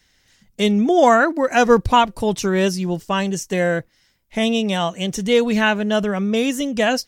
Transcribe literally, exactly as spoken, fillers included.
And more, wherever pop culture is, you will find us there hanging out. And today we have another amazing guest.